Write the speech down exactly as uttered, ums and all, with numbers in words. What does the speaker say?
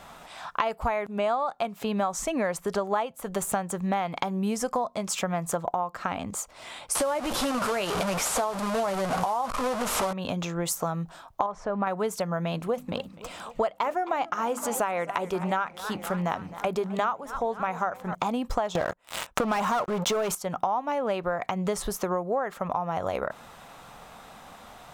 I acquired male and female singers, the delights of the sons of men, and musical instruments of all kinds. So I became great and excelled more than all who were before me in Jerusalem. Also my wisdom remained with me. Whatever my eyes desired, I did not keep from them. I did not withhold my heart from any pleasure, for my heart rejoiced in all my labor, and this was the reward from all my labor.